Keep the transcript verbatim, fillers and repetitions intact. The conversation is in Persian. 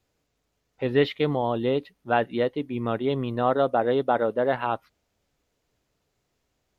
پزشک معالج وضعیت بیماری مینار را برای برادر هفت